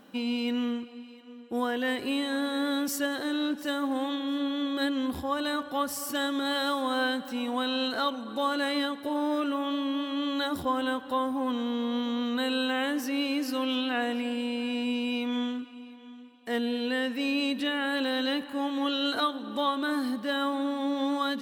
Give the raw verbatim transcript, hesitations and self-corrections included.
ولئن سألتهم من خلق السماوات والأرض ليقولن خلقهن العزيز العليم الذي جعل لكم الأرض مهدا